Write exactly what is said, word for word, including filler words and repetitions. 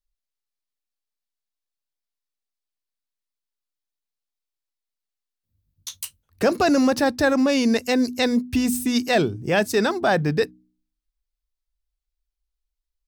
Kamfanin matatar mai na N N P C L ya ce nan ba da daɗewa